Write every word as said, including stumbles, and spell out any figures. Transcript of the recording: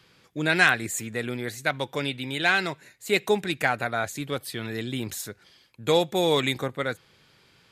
Un'analisi dell'Università Bocconi di Milano: si è complicata la situazione dell'I N P S dopo l'incorporazione